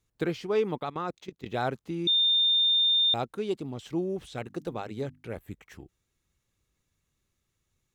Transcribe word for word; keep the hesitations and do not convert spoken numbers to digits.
ترٛیٚشوَے مقامات چھِ تجارتی علاقہٕ ییٚتہِ مصروٗف سڑکہٕ تہٕ واریٛاہ ٹریفک چھُ۔